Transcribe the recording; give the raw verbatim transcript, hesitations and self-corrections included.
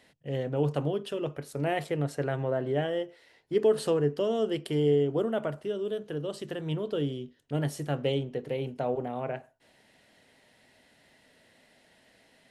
Eh, me gusta mucho los personajes, no sé, las modalidades. Y por sobre todo de que, bueno, una partida dura entre dos y tres minutos y no necesitas veinte, treinta o una hora.